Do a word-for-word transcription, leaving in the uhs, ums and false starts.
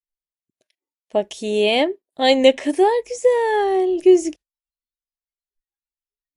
Bakayım. Ay ne kadar güzel gözüküyor.